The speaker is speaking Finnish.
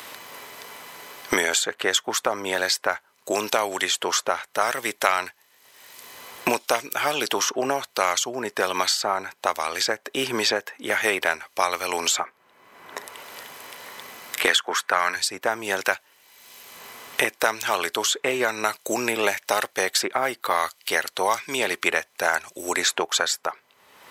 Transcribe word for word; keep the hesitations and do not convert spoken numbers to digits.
Myös keskustan mielestä kuntauudistusta tarvitaan, mutta hallitus unohtaa suunnitelmassaan tavalliset ihmiset ja heidän palvelunsa. Keskusta on sitä mieltä, että hallitus ei anna kunnille tarpeeksi aikaa kertoa mielipidettään uudistuksesta.